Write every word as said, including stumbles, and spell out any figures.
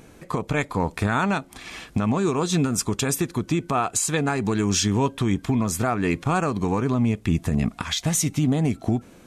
preko okeana, na moju rođendansku čestitku tipa sve najbolje u životu i puno zdravlja i para odgovorila mi je pitanjem: a šta si ti meni kup?